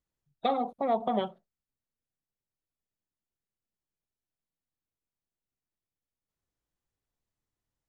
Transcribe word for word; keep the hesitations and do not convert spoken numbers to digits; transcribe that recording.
¿Cómo, cómo, cómo?